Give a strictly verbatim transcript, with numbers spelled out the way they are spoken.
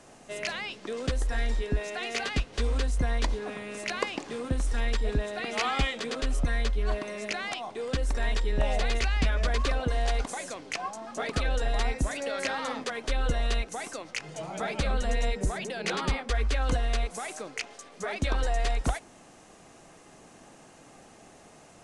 Stank. Do the stanky leg. Stank, stank. Do the stanky leg. Stank. Do the stanky leg. Stank. Do the stanky leg. Stank. Do the stanky leg. Now break your legs. Break them. Break your legs. Break them. Tell them break your legs. Break them. Break your legs. Break them. Don't break your legs. Break them. Break your legs.